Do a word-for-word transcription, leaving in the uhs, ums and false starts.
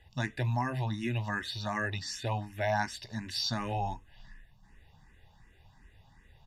like the Marvel universe is already so vast and so